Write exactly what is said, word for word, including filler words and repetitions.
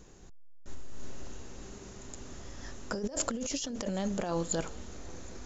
когда включишь интернет браузер